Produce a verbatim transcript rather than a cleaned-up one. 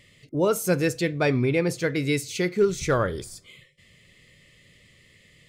was suggested by medium strategist Shekul Shorris.